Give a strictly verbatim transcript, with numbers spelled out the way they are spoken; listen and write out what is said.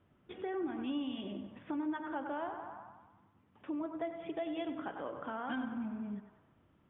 してるのにその中が友達が言えるかどうか、うん